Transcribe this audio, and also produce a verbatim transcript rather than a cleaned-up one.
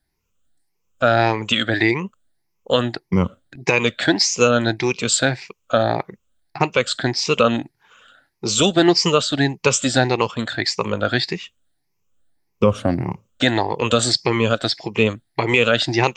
ähm, die überlegen und Ja. deine Künste, deine Do-it-yourself äh, Handwerkskünste dann so benutzen, dass du den, das Design dann auch hinkriegst am Ende, richtig? Doch schon, ja. Genau, und das ist bei mir halt das Problem. Bei mir reichen die